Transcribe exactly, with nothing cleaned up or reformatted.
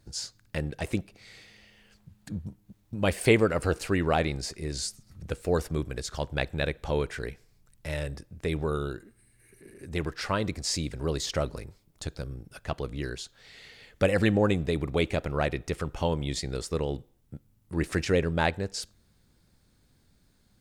And I think my favorite of her three writings is the fourth movement. It's called Magnetic Poetry. And they were they were trying to conceive and really struggling. It took them a couple of years. But every morning they would wake up and write a different poem using those little refrigerator magnets.